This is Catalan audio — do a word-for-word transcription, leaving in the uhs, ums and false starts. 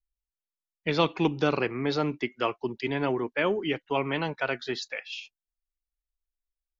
És el club de rem més antic del continent europeu i actualment encara existeix.